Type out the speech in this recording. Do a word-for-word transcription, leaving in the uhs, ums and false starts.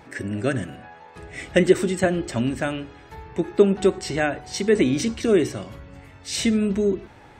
근거는 현재 후지산 정상 북동쪽 지하 십에서 이십 킬로미터에서 신부